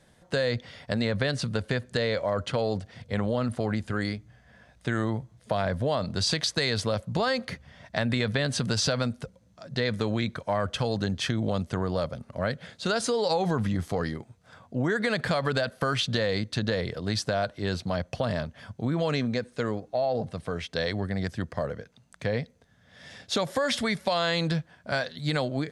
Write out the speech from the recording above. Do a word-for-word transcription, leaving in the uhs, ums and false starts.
day, and the events of the fifth day are told in one forty-three through five one. The sixth day is left blank, and the events of the seventh day of the week are told in two one through eleven. All right, so that's a little overview for you. We're going to cover that first day today. At least that is my plan. We won't even get through all of the first day. We're going to get through part of it. Okay. So first we find, uh, you know, we,